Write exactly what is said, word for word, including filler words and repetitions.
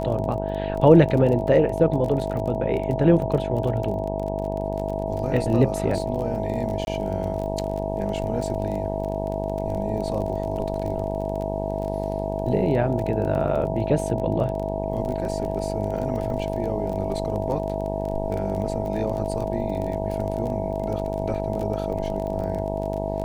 أربعة. هقول لك كمان انت ايه سيبك من موضوع السكرابات بقى، ايه انت ليه ما فكرتش في موضوع الهدوم؟ والله يا اسطى اللبس يعني حاسس ان هو يعني ايه مش يعني مش مناسب ليا، يعني ايه صعب وحواراته كتيره. ليه يا عم كده؟ ده بيكسب والله. هو بيكسب بس انا ما فهمش فيه قوي يعني السكرابات. آه مثلا ليا واحد صاحبي بيفهم فيهم، ده ده احتمال ادخله شريك معايا.